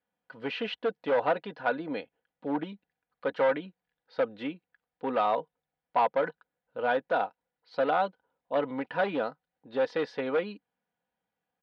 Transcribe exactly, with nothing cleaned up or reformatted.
विशिष्ट त्योहार की थाली में पूड़ी, कचौड़ी, सब्जी, पुलाव, पापड़, रायता, सलाद और मिठाइयाँ जैसे सेवई